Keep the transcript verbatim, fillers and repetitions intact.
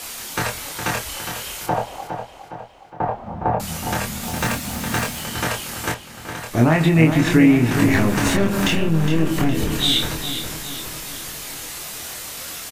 By nineteen eighty-three, we held thirteen new pilots.